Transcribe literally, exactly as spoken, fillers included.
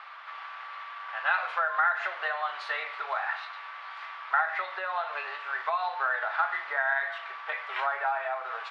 And that was where Marshall Dillon saved the West. Marshall Dillon, with his revolver at a hundred yards, could pick the right eye out of his